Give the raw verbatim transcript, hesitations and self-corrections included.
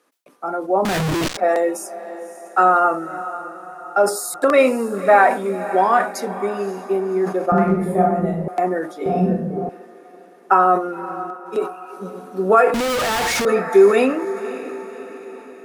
on a woman, because um, assuming that you want to be in your divine feminine energy, um, it, what you're actually doing